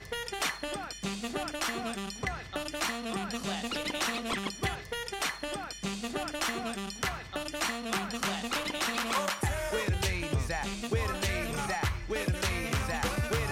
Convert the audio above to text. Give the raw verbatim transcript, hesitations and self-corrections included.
Where the ladies at? Where the ladies at? Where the ladies at?